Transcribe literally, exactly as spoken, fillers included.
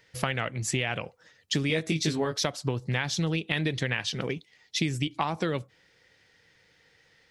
Fine Art in Seattle. Julia teaches workshops both nationally and internationally. She's the author of